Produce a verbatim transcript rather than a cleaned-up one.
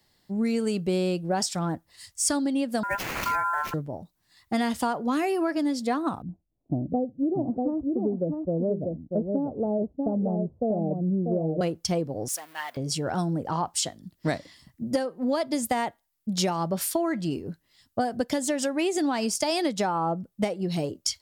really big restaurant, so many of them were miserable. And I thought, why are you working this job? Like, you don't have to do this for a living. It's not like someone said you will wait tables and that is your only option. Right. The, what does that job afford you? Well, because there's a reason why you stay in a job that you hate.